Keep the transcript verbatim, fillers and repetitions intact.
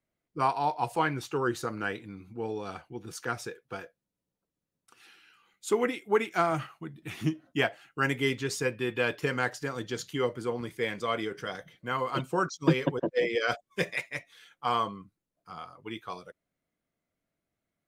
I'll, I'll find the story some night and we'll uh, we'll discuss it. But so what do you what do you, uh what, yeah, Renegade just said, did uh, Tim accidentally just queue up his OnlyFans audio track? No, unfortunately, it was a uh, um uh what do you call it?